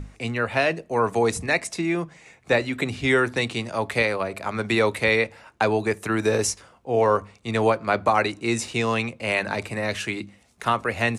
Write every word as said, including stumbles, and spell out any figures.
in your head or a voice next to you that you can hear thinking, okay, like I'm going to be okay. I will get through this. Or, you know what, my body is healing and I can actually comprehend